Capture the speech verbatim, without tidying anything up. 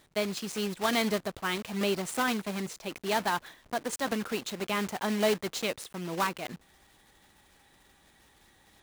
Then she seized one end of the plank and made a sign for him to take the other, but the stubborn creature began to unload the chips from the wagon.